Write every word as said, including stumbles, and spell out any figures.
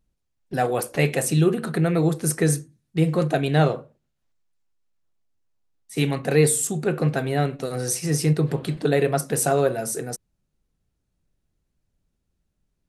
La Huasteca, sí, lo único que no me gusta es que es bien contaminado. Sí, Monterrey es súper contaminado, entonces sí se siente un poquito el aire más pesado en las, en las...